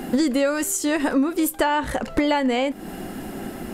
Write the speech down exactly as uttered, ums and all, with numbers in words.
vidéo sur Movistar Planet.